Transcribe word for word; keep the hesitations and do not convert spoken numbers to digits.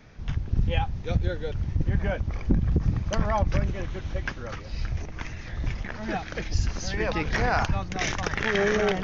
Yeah. Yep, you're good. You're good. Turn around so I can get a good picture of you. Hurry up. Hurry up. Yeah.